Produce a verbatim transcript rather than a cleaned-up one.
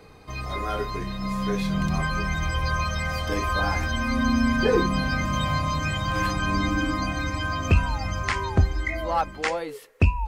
Automatically official, stay fly. Woo! Fly boys.